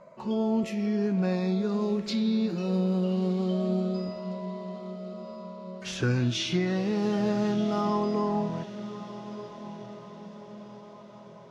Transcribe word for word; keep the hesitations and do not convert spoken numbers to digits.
恐惧没有饥饿，神仙牢笼